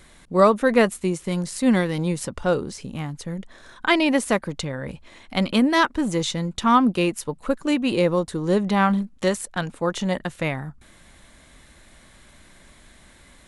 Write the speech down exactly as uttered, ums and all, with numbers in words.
"World forgets these things sooner than you suppose," he answered. "I need a secretary, and in that position Tom Gates will quickly be able to live down this unfortunate affair."